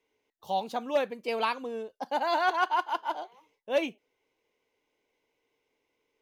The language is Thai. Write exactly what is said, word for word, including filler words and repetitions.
ของชำร่วยเป็นเจลล้างมือ เฮ้ย